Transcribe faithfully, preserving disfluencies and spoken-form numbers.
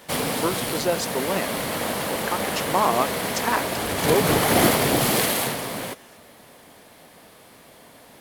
first possessed the land, Cacachama attacked Logan.